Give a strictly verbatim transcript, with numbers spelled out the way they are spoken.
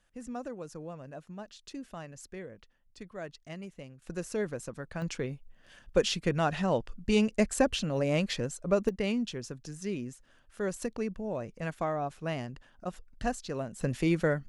His mother was a woman of much too fine a spirit to grudge anything for the service of her country, but she could not help being exceptionally anxious about the dangers of disease for a sickly boy in a far-off land of pestilence and fever.